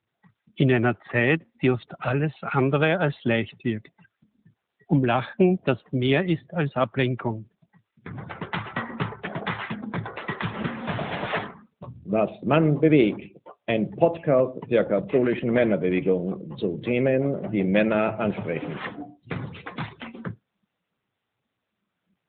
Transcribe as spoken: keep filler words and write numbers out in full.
in einer Zeit, die oft alles andere als leicht wirkt. Um Lachen, das mehr ist als Ablenkung. Was Mann bewegt. Ein Podcast der katholischen Männerbewegung zu Themen, die Männer ansprechen.